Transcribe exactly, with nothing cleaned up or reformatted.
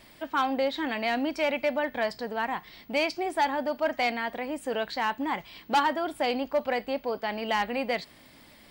foundation અને અમી charitable trust દ્વારા દેશની સરહદો પર તૈનાત રહી સુરક્ષા આપનાર બહાદુર સૈનિકો પ્રત્યે પોતાની લાગણી દર્શાવી